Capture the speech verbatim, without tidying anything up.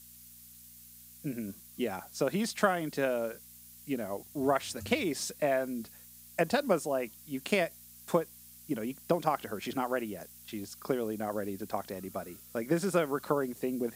Mm-hmm. Yeah. So he's trying to, you know, rush the case, and and Tenma's like, you can't put, you know, you don't talk to her. She's not ready yet. She's clearly not ready to talk to anybody. Like, this is a recurring thing with